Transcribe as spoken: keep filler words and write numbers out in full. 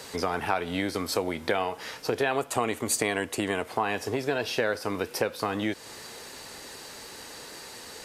on how to use them so we don't. So today I'm with Tony from Standard T V and Appliance, and he's going to share some of the tips on using